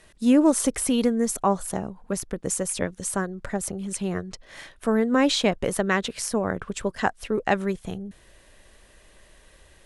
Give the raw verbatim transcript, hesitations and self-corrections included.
"You will succeed in this also," whispered the Sister of the Sun, pressing his hand, "for in my ship is a magic sword which will cut through everything."